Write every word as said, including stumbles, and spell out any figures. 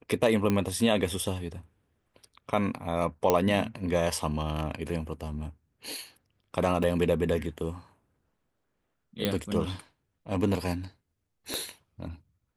kita implementasinya agak susah gitu. Kan eh, polanya Hmm. nggak sama, itu yang pertama. Kadang ada yang beda-beda gitu. Iya, Untuk benar. itulah. Ah, bener kan? Nah.